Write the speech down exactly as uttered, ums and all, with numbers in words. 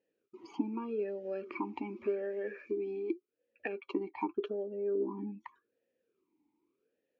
Sima Yue was a contemporary of the capital Luoyang.